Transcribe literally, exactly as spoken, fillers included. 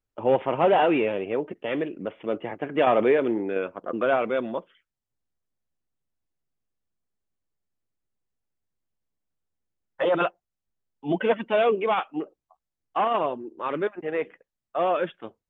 هو فرهده قوي يعني، هي ممكن تعمل، بس ما انت هتاخدي عربيه من هتأجري عربيه من مصر. هي بلا، ممكن ناخد الطياره ونجيب ع... اه عربيه من هناك. اه قشطه.